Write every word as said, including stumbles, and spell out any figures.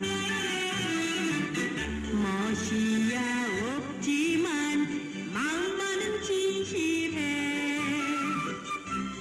멋이야 없지만 마음 많은 진심에